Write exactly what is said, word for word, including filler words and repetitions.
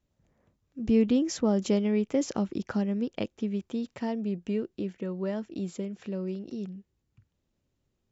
buildings while generators of economic activity can't be built if the wealth isn't flowing in.